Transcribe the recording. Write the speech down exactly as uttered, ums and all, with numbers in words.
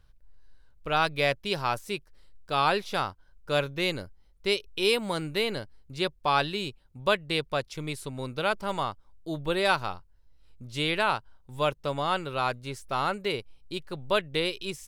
प्रागैतिहासिक काल शा करदे न ते एह् मनदे न जे पाली बड्डे पच्छमी समुंदरा थमां उब्भरेआ हा, जेह्‌ड़ा वर्तमान राजस्थान दे इक बड्डे हिस्से